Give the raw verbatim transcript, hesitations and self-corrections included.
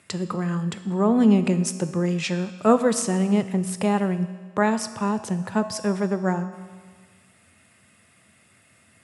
to the ground, rolling against the brazier, oversetting it and scattering brass pots and cups over the rug.